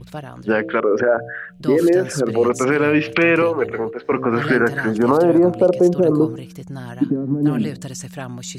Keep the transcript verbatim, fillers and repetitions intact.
Ya, claro, o sea, vienes, el alborotas el avispero, me preguntas por cosas que yo no debería estar pensando.